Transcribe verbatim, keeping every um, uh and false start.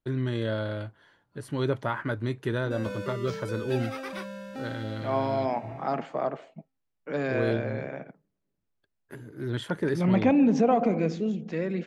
فيلم آآ اسمه إيه ده بتاع أحمد مكي ده لمّا كان طالع بدور حزلقوم آآ اه، عارف عارف. و آه... مش فاكر اسمه لما إيه. كان زرعه كجاسوس بتهيألي